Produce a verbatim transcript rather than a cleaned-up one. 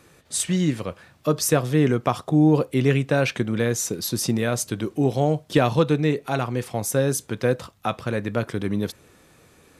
Suivre, observer le parcours et l'héritage que nous laisse ce cinéaste de haut rang qui a redonné à l'armée française, peut-être après la débâcle de mille neuf cent